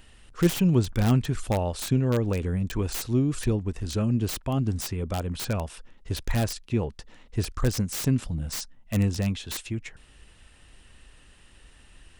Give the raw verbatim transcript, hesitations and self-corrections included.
Christian was bound to fall sooner or later into a slough filled with his own despondency about himself, his past guilt, his present sinfulness, and his anxious future.